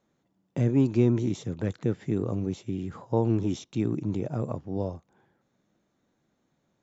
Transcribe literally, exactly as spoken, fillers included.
every game is a battlefield on which he hone his skill in the art of war